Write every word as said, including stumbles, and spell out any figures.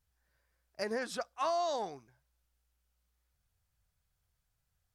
and his own